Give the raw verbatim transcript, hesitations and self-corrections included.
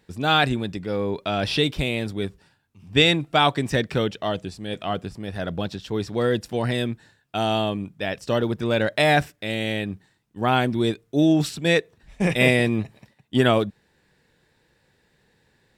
was not. He went to go uh, shake hands with then Falcons head coach Arthur Smith. Arthur Smith had a bunch of choice words for him um, that started with the letter F and rhymed with Ool Smith. And, you know,